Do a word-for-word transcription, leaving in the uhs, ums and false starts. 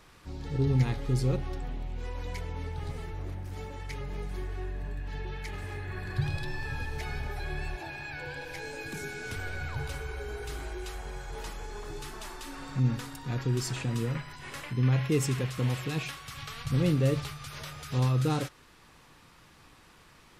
rúnák között. Hm, lehet, hogy vissza sem jön. De már készítettem a flash. Na mindegy. A Dark